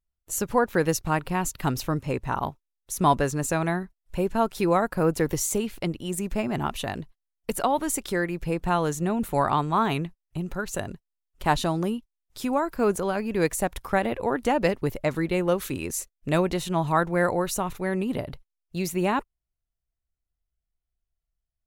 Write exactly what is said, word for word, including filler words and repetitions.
Support for this podcast comes from PayPal. Small business owner? PayPal Q R codes are the safe and easy payment option. It's all the security PayPal is known for online, in person. Cash only? Q R codes allow you to accept credit or debit with everyday low fees. No additional hardware or software needed. Use the app.